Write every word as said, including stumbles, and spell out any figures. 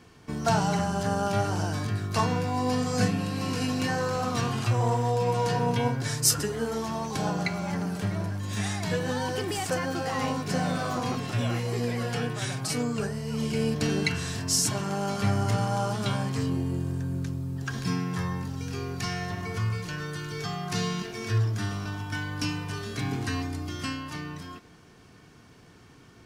But only a cold, still light. It fell down here to lay beside you.